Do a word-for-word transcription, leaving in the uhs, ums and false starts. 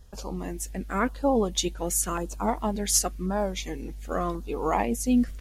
Settlements and archaeological sites are under submersion from the rising